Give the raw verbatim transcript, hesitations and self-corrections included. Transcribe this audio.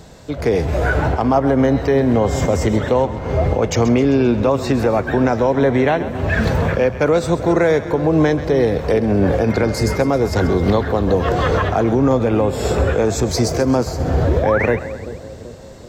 Que amablemente nos facilitó ocho mil dosis de vacuna doble viral, eh, pero eso ocurre comúnmente en, entre el sistema de salud, ¿no? Cuando alguno de los eh, subsistemas eh,